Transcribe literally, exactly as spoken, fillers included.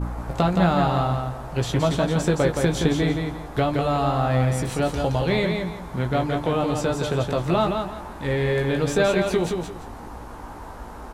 קטן מהרשימה שאני עושה באקסל שלי, גם לספריית חומרים וגם לכל הנושא הזה של הטבלה, לנושא הריצוף.